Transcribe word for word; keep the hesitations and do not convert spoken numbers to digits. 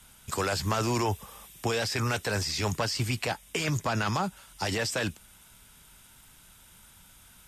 Nicolás Maduro pueda hacer una transición pacífica en Panamá. Allá está el